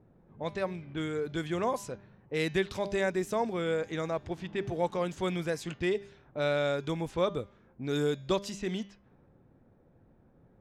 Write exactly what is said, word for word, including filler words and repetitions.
en termes de, de violence. Et dès le trente et un décembre, euh, il en a profité pour encore une fois nous insulter, euh, d'homophobes, d'antisémites.